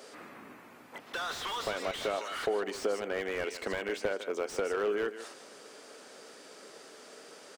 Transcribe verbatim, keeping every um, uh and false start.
Plant my shot four eighty-seven, aiming at its commander's hatch, as I said earlier.